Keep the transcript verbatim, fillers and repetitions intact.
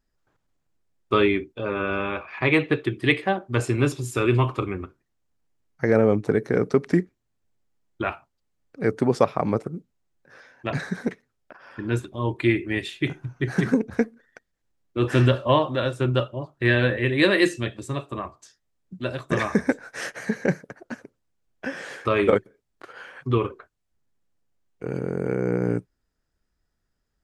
طيب آه حاجة انت بتمتلكها بس الناس بتستخدمها اكتر منك. حاجة أنا بمتلكها، طيبتي. لا. الطيبة صح عامة. لا. الناس اه اوكي ماشي. لا تصدق اه لا تصدق اه هي هي الإجابة اسمك بس انا اقتنعت. لا اقتنعت. طيب طيب. دورك. أه...